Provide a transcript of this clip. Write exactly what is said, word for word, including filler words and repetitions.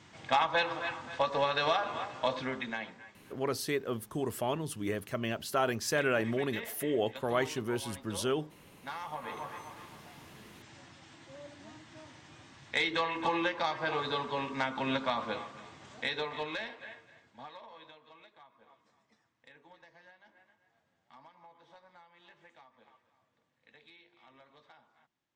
কাফের ফতোয়া দেওয়ার অথরিটি নাই। What a set of quarterfinals we have coming up, starting Saturday morning at four, Croatia versus Brazil. এই দল করলে কাফের, ওই দল না করলে কাফের, এই দল করলে ভালো, ওই দল করলে কাফের, এরকম দেখা যায় না। আমার মতের সাথে না মিললে সে কাফের, এটা কি আল্লাহর কথা?